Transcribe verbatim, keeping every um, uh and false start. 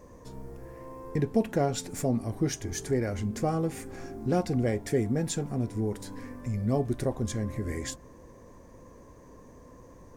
In de podcast van augustus tweeduizend twaalf laten wij twee mensen aan het woord die nauw betrokken zijn geweest